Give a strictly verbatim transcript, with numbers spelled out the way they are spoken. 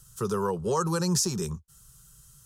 For their award-winning seating,